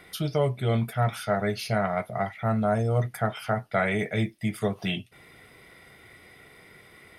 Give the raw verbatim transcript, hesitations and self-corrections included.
Swyddogion carchar eu lladd a rhannau o'r carchardai eu difrodi.